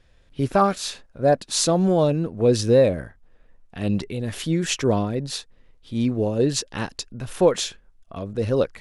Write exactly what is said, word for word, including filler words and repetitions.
He thought that someone was there, and in a few strides he was at the foot of the hillock.